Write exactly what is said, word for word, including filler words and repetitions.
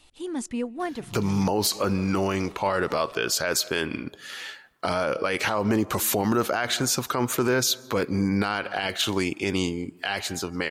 He must be a wonderful The man. Most annoying part about this has been uh, like how many performative actions have come for this, but not actually any actions of merit.